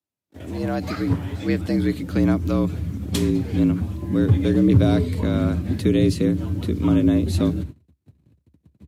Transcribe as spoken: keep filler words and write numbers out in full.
You know, I think we we have things we could clean up though. We, you know, we're they're gonna be back uh, in two days here, to Monday night. So.